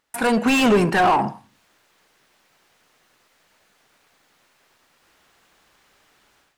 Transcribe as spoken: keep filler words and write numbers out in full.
tranquilo, então.